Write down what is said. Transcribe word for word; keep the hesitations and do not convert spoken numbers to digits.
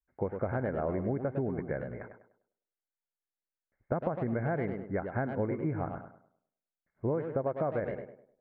koska hänellä oli muita suunnitelmia. Tapasimme Harryn ja hän oli ihana. Loistava kaveri.